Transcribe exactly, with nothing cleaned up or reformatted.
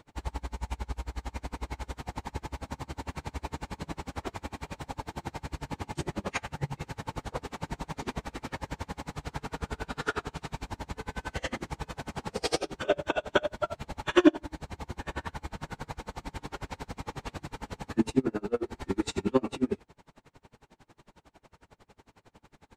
基本上是有个形状积累。